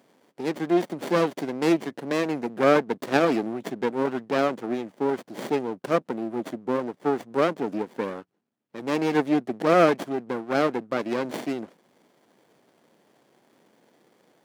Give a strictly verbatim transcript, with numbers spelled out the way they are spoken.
He introduced himself to the major commanding the Guard battalion, which had been ordered down to reinforce the single company which had borne the first brunt of the affair, and then interviewed the guards who had been routed by the unseen